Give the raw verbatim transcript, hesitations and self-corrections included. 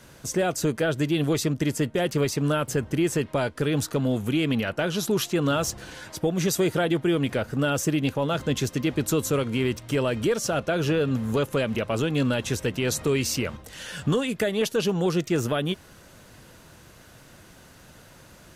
Трансляцию каждый день в восемь тридцать пять и восемнадцать тридцать по крымскому времени. А также слушайте нас с помощью своих радиоприемников на средних волнах на частоте пятьсот сорок девять килогерц, а также в эф эм-диапазоне на частоте сто семь. Ну и, конечно же, можете звонить